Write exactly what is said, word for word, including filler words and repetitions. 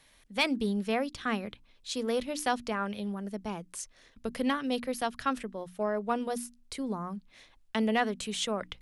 Then, being very tired, she laid herself down in one of the beds, but could not make herself comfortable, for one was too long and another too short.